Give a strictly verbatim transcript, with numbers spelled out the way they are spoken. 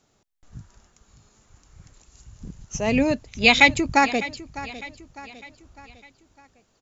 салют я хочу какать